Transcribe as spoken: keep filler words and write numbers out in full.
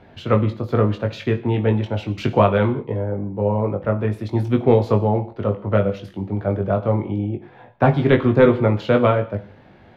robić to, co robisz tak świetnie i będziesz naszym przykładem, bo naprawdę jesteś niezwykłą osobą, która odpowiada wszystkim tym kandydatom i takich rekruterów nam trzeba. Tak